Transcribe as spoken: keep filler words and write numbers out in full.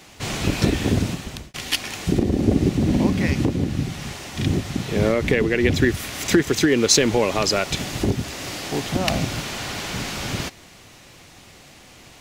Okay. Yeah, okay, we gotta get three, three for three in the same hole. How's that? We'll try.